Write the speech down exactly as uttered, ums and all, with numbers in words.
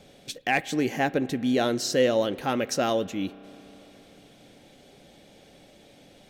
actually happened to be on sale on Comixology.